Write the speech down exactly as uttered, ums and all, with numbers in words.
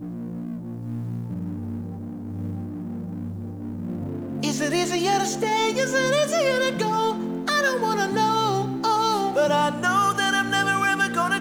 Is it easier to stay? Is it easier to go? I don't wanna know, oh, but I know that I'm never ever gonna